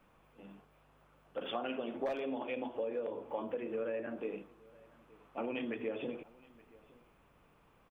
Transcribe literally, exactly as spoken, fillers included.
eh, personal con el cual hemos, hemos podido contar y llevar adelante algunas investigaciones que